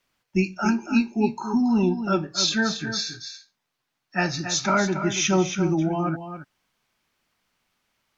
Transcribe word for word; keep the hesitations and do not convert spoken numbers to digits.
the unequal cooling of its surface as it started to show through the water.